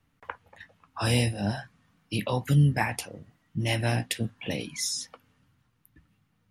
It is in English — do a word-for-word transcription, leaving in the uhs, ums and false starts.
However, the open battle never took place.